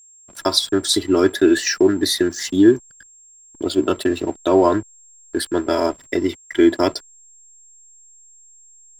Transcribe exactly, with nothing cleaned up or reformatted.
fast fünfzig Leute ist schon ein bisschen viel. Das wird natürlich auch dauern, bis man da fertig gegrillt hat.